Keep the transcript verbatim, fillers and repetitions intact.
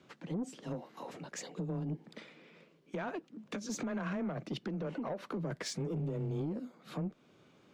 auf Prenzlau aufmerksam geworden? Ja, das ist meine Heimat. Ich bin dort aufgewachsen in der Nähe von